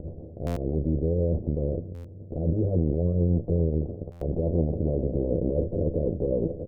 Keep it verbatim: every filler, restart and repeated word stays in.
uh, will be there, but I do have one thing I definitely want to know, let's check out Bro.